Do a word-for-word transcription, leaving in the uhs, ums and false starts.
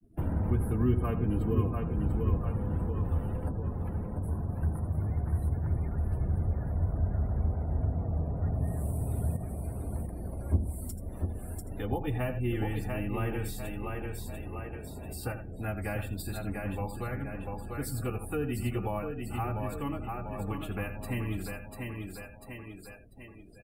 with the roof open as well, open as well, open as well. Okay, what we have here what is the latest, the latest, the latest sat navigation system from Volkswagen. Volkswagen. This has got a thirty gigabyte hard disk on it, of which about ten is about ten is about ten is about ten is about